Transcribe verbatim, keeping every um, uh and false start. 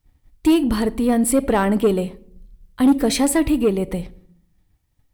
कित्येक भारतीयांचे प्राण गेले आणि कशासाठी गेले ते